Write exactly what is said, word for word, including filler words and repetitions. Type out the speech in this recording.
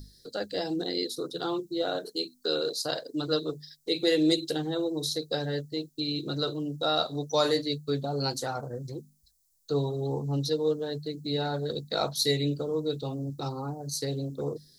पता क्या है, मैं ये सोच रहा हूँ कि यार एक अ, सा- मतलब एक मेरे मित्र हैं, वो मुझसे कह रहे थे कि मतलब उनका वो कॉलेज एक कोई डालना चाह रहे थे। तो हमसे बोल रहे थे कि यार क्या आप शेयरिंग करोगे, तो हमने कहा हाँ यार शेयरिंग तो